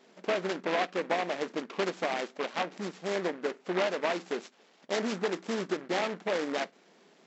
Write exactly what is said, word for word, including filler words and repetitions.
President Barack Obama has been criticized for how he's handled the threat of ISIS, and he's been accused of downplaying that